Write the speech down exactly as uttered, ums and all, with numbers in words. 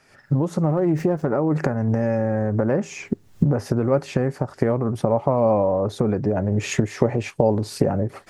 بص انا رايي فيها في الاول كان ان بلاش، بس دلوقتي شايفها اختيار بصراحه سوليد، يعني مش مش وحش خالص يعني.